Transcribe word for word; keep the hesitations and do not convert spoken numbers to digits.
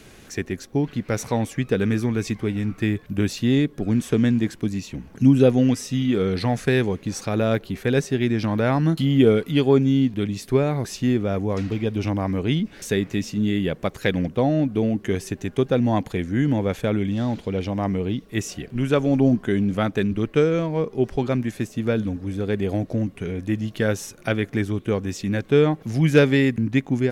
Cette expo qui passera ensuite à la Maison de la Citoyenneté de Sierre pour une semaine d'exposition. Nous avons aussi euh, Jean Fèvre qui sera là, qui fait la série des gendarmes, qui, euh, ironie de l'histoire, Sierre va avoir une brigade de gendarmerie. Ça a été signé il n'y a pas très longtemps, donc euh, c'était totalement imprévu, mais on va faire le lien entre la gendarmerie et Sierre. Nous avons donc une vingtaine d'auteurs. Au programme du festival, donc, vous aurez des rencontres euh, dédicaces avec les auteurs-dessinateurs. Vous avez une découverte